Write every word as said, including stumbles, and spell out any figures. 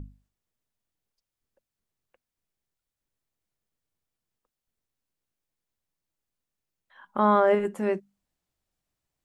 Aa, evet evet.